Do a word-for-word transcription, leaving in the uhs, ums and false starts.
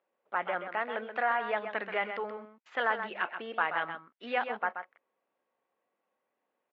Padamkan lentera yang tergantung selagi api padam. Ia empat.